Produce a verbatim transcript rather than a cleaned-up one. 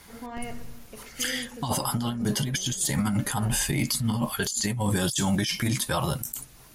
Auf anderen Betriebssystemen kann Fate nur als Demo-Version gespielt werden.